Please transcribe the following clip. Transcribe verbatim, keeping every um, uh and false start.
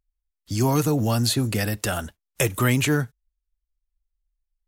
You're the ones who get it done. At Grainger,